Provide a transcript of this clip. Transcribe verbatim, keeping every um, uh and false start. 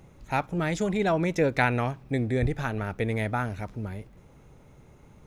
ครับคุณไม้ช่วงที่เราไม่เจอกันเนาะหนึ่งเดือนที่ผ่านมาเป็นยังไงบ้างครับคุณไม้